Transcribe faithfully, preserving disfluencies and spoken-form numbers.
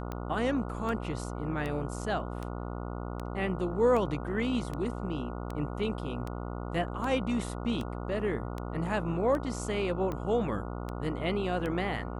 I am conscious in my own self, and the world agrees with me in thinking that I do speak better and have more to say about Homer than any other man.